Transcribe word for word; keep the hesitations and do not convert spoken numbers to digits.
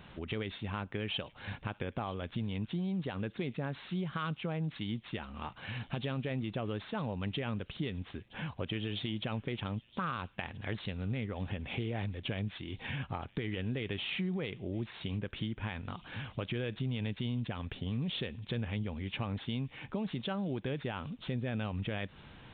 虎这位嘻哈歌手，他得到了今年金鹰奖的最佳嘻哈专辑奖啊。他这张专辑叫做《像我们这样的骗子》，我觉得这是一张非常大胆而且呢内容很黑暗的专辑啊，对人类的虚伪无情的批判啊。我觉得今年的金鹰奖评审真的很勇于创新，恭喜张武得奖。现在呢，我们就来